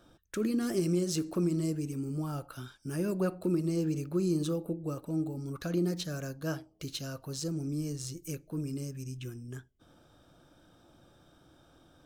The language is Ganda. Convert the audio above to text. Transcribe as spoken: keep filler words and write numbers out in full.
Tulina emyezi kkumi n'ebiri mu mwaka naye ogw'ekkumi n'ebiri guyinza okuggwako ng'omuntu talina ky'alaga tikyakoze mu myezi ekkumi n'ebiri gyonna.